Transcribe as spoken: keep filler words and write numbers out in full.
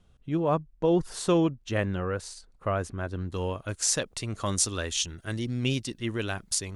"You are both so generous," cries Madame Dor, accepting consolation, and immediately relapsing